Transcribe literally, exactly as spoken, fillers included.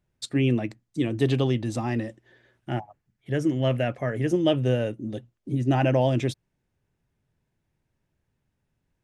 screen, like, you know, digitally design it. Uh, he doesn't love that part. He doesn't love the the. He's not at all interested.